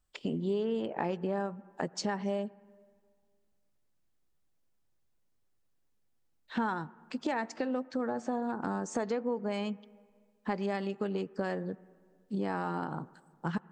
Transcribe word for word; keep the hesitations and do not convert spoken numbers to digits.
कि ये आइडिया अच्छा है। हाँ, क्योंकि आजकल लोग थोड़ा-सा अ, सजग हो गए हैं हरियाली को लेकर या ह